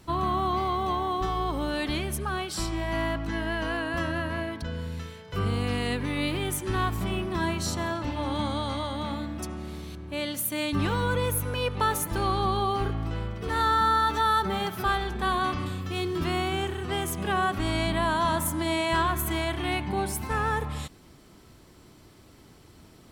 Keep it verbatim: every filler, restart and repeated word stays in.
Lord is my shepherd, there is nothing I shall want. El Señor es mi pastor, nada me falta, en verdes praderas me hace recostar.